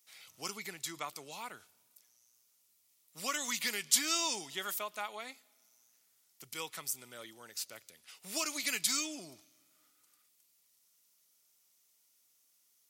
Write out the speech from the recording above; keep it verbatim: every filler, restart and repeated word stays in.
What are we going to do about the water? What are we going to do? You ever felt that way? The bill comes in the mail you weren't expecting. What are we going to do?